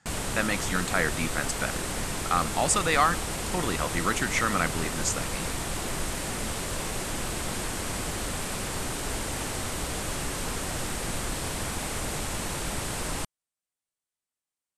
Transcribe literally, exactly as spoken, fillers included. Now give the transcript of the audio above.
That makes your entire defense better. Um, also, they are totally healthy. Richard Sherman, I believe, missed that game.